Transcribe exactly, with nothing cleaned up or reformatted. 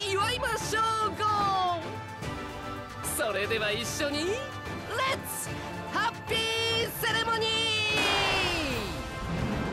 祝いましょう。ゴー。それでは一緒にレッツハッピーセレモニー。